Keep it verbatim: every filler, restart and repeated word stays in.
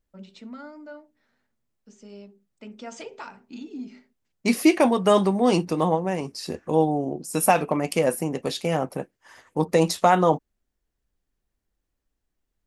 onde te mandam, você tem que aceitar e ir. E fica mudando muito normalmente? Ou você sabe como é que é assim depois que entra? Ou tem tipo, ah, não.